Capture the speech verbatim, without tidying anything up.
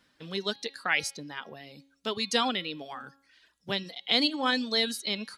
And we looked at Christ in that way, but we don't anymore. When anyone lives in